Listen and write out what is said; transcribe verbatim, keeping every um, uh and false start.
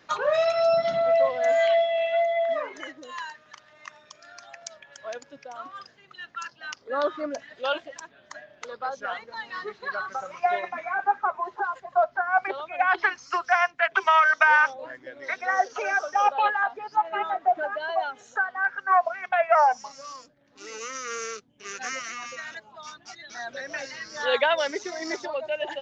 אוהבת אותם. לא הולכים לבד. היה בחמוצה כתוצאה מפגיעה של סטודנט אתמול בה. בגלל שהיא עמדה פה להגיד לכם את הדבר שאנחנו אומרים היום. לגמרי, אם מישהו רוצה לשחק.